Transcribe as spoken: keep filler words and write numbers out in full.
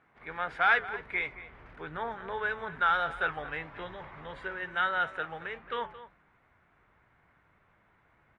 ¿Qué más hay? Porque pues no, no vemos nada hasta el momento, no, no se ve nada hasta el momento.